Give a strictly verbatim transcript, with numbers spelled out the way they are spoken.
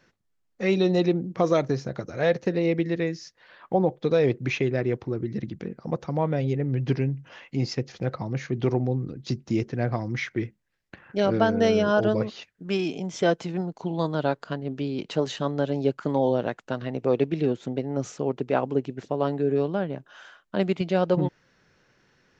Eğlenelim pazartesine kadar erteleyebiliriz. O noktada evet bir şeyler yapılabilir gibi. Ama tamamen yine müdürün inisiyatifine kalmış ve durumun ciddiyetine kalmış bir Ya ben de e, olay. yarın bir inisiyatifimi kullanarak hani bir çalışanların yakını olaraktan hani böyle biliyorsun beni nasıl orada bir abla gibi falan görüyorlar ya. Hani bir ricada Hı.